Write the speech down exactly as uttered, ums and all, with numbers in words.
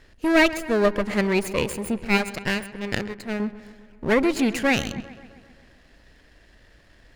He liked the look of Henry's face as he paused to ask in an undertone, "Where did you train?"